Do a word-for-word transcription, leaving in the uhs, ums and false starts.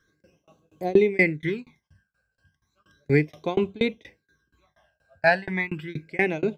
elementary with complete elementary canal